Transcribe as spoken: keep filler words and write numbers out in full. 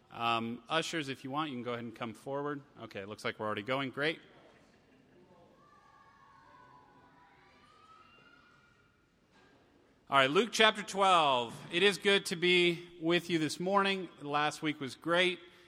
Um, ushers, if you want, you can go ahead and come forward. Okay, it looks like we're already going. Great. All right, Luke chapter twelve. It is good to be with you this morning. Last week was great.